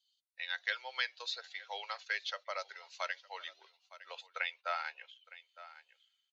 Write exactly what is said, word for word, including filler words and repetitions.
En aquel momento se fijó una fecha para triunfar en Hollywood: los treinta años.